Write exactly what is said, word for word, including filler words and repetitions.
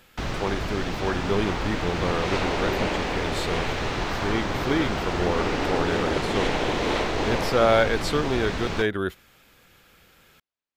twenty, thirty, forty million people that are living in refugee camps, so fleeing, fleeing from war-torn areas. So it's uh, it's certainly a good day to reflect.